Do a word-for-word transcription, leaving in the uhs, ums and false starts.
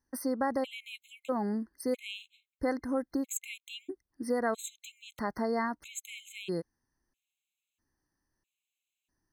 माखासे बादायलायनायफोर दं जेरै फेल्ड हर्टिक स्काइटिं जेराव शुटिंनि थाथाया फ्रीस्टाइल जायो।